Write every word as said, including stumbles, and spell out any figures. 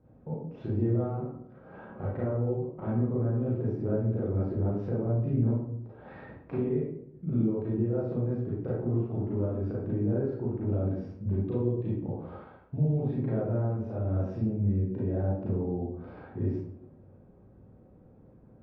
O- Se lleva a cabo año con año el Festival Internacional Cervantino, que lo que lleva son espectáculos culturales, actividades culturales de todo tipo, música, danza, cine, teatro, es-